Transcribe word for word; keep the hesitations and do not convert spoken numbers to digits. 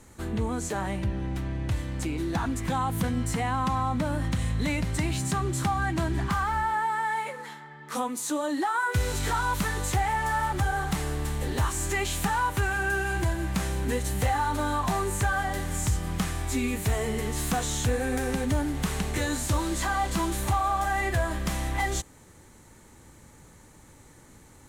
nur sein. Die Landgrafentherme lädt dich zum Träumen ein. Komm zur Landgrafentherme, lass dich verwöhnen mit Wärme und Salz, die Welt verschönen. Gesundheit und Freude